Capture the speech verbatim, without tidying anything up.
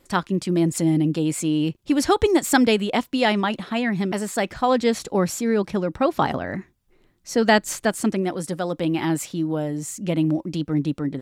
talking to Manson and Gacy. He was hoping that someday the F B I might hire him as a psychologist or serial killer profiler. So that's that's something that was developing as he was getting more deeper and deeper into